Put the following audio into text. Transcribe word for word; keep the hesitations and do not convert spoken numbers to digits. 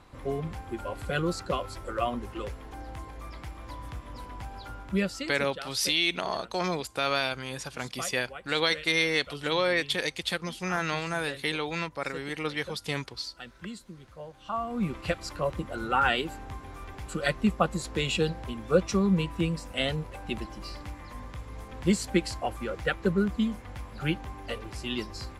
home with our fellow scouts around the globe. Pero pues sí, no, como me gustaba a mí esa franquicia. Luego hay que, pues luego hay que echarnos una, no, una del Halo uno para revivir los viejos tiempos. I'm pleased to recall how you kept scouting alive through active participation in virtual meetings and activities. This speaks of your adaptability, grit, and resilience.